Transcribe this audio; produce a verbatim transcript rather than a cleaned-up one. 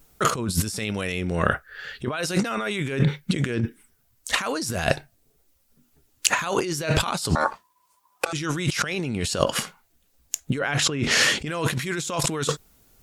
codes the same way anymore. Your body's like, no, no, you're good. You're good. How is that? How is that possible? Because you're retraining yourself. You're actually, you know, computer software is